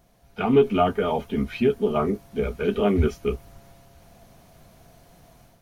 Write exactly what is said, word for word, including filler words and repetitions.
Damit lag er auf dem vierten Rang der Weltrangliste.